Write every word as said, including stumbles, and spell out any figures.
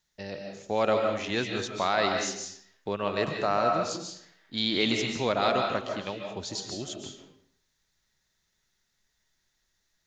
Fora alguns dias, meus pais foram alertados e eles imploraram para que não fosse expulso.